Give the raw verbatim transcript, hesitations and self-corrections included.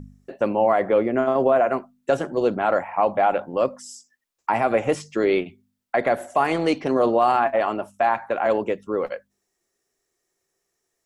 the more I go, you know what, I don't, doesn't really matter how bad it looks. I have a history. Like I finally can rely on the fact that I will get through it.